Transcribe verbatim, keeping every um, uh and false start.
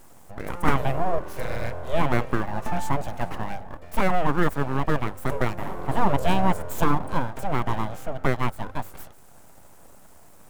买礼物一样的保留去申请就可以了。在我们二十不会到两三百的，可是我们今天因为是交二进来的人数大概只有二十几。